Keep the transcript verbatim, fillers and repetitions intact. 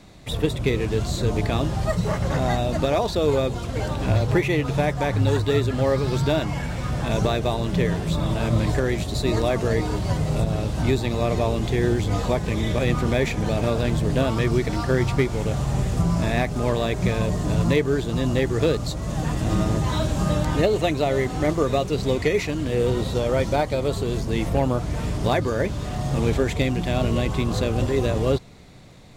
Sophisticated it's uh, become, uh, but also uh, uh, appreciated the fact back in those days that more of it was done uh, by volunteers, and I'm encouraged to see the library uh, using a lot of volunteers and collecting information about how things were done. Maybe we can encourage people to act more like uh, uh, neighbors and in neighborhoods. Uh, the other things I remember about this location is uh, right back of us is the former library. When we first came to town in nineteen seventy, that was